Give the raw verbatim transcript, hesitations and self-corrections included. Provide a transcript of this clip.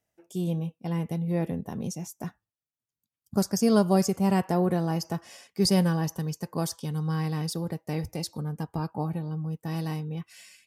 kiinni eläinten hyödyntämisestä. Koska silloin voisit herätä uudenlaista kyseenalaistamista koskien omaa eläinsuhdetta ja yhteiskunnan tapaa kohdella muita eläimiä.